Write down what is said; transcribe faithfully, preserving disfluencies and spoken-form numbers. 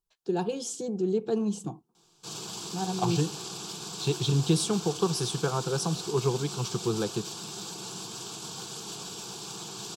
de la réussite, de l'épanouissement. Voilà mon Alors, j'ai, message. j'ai, j'ai une question pour toi, parce que c'est super intéressant, parce qu'aujourd'hui, quand je te pose la question,